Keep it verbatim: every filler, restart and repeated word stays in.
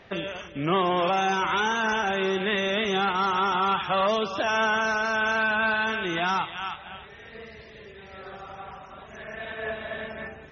نور عيني يا حسين يا